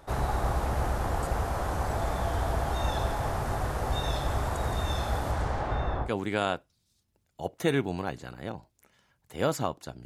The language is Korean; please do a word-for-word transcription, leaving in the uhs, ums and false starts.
그러니까 우리가 업태를 보면 알잖아요. 대여 사업자입니다.